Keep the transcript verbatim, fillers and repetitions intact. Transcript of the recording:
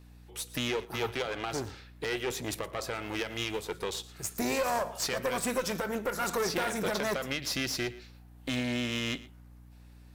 tío, tío, tío. Además, ellos y mis papás eran muy amigos, entonces... ¡Tío! Siempre, ya tengo ciento ochenta mil personas conectadas a internet. ciento ochenta mil, sí, sí. Y...